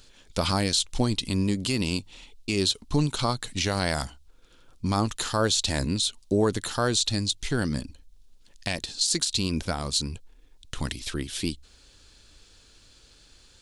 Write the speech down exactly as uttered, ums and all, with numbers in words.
The highest point in New Guinea is Puncak Jaya, Mount Carstens, or the Carstens Pyramid, at sixteen thousand twenty-three feet.